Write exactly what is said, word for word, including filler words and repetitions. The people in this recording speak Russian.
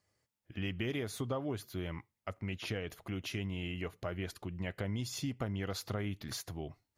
Либерия с удовольствием отмечает включение ее в повестку дня Комиссии по миростроительству.